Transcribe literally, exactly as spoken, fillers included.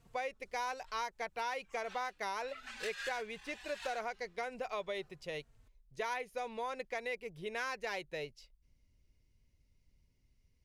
रोपैत काल आ कटाई करबा काल एकटा विचित्र तरहक गंध अबैत छैक जाहिसँ मन कनेक घिना जाइत अछि।